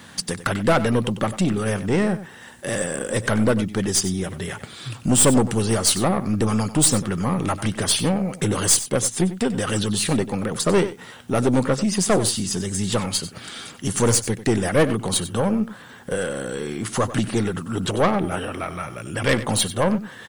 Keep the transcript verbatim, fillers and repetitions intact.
C'était candidat de notre parti, le R D R, euh, est candidat du P D C I R D A. Nous sommes opposés à cela. Nous demandons tout simplement l'application et le respect strict des résolutions des congrès. Vous savez, la démocratie, c'est ça aussi, ces exigences. Il faut respecter les règles qu'on se donne. Euh, il faut appliquer le, le droit, la, la, la, la, les règles qu'on se donne.